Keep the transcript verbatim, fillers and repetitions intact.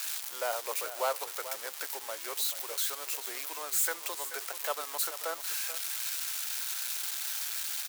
la, los resguardos pertinentes con mayor circulación en sus vehículos en el centro, donde estas cámaras no se están